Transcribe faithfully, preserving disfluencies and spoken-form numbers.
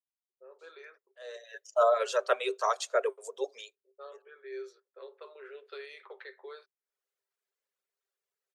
Não, beleza. É, tá, já tá meio tarde, cara, eu vou dormir. Não, beleza. Então tamo junto aí, qualquer coisa